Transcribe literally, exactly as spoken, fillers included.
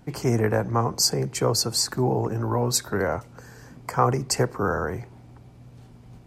Educated at Mount Saint Joseph School in Roscrea, County Tipperary.